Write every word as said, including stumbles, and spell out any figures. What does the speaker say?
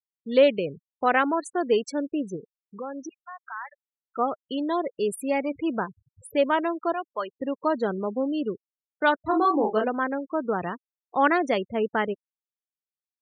Leyden ପରାମର୍ଶ ଦେଇଛନ୍ତି ଯେ ଗଞ୍ଜିଫା କାର୍ଡଙ୍କ ଇନର ଏସିଆରେ ଥିବା ସେମାନଙ୍କର ପୈତୃକ ଜନ୍ମଭୂମିରୁ ପ୍ରଥମ ମୋଗଲମାନଙ୍କ ଦ୍ୱାରା ଅଣାଯାଇଥାଇପାରେ।